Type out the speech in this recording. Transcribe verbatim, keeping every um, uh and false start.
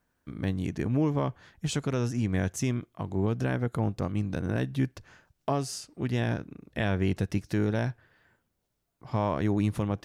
mennyi idő múlva, és akkor az az e-mail cím a Google Drive accounttal mindennel együtt, az ugye elvétetik tőle, ha jó